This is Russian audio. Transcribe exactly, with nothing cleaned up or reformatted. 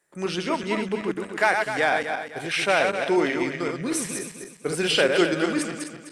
Мы живем, мне любопытно, как я решаю той или иной мысли, разрешаю той или иной мысли,